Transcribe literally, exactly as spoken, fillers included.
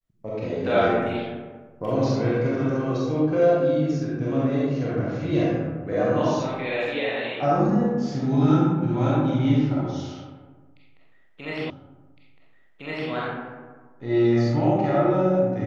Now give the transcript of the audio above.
Ok, Te va a ok. mentir. Vamos a ver qué otro tema nos toca y es el tema de geografía. Veamos. Ojo, geografía, ¿eh? ¿A dónde se mudan Luan y Milhouse? ¿Quién es, Lu- ¿Quién es Luan? Eh, supongo que habla de